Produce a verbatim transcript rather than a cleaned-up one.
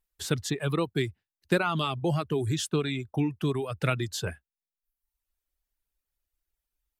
v srdci Evropy, která má bohatou historii, kulturu a tradice.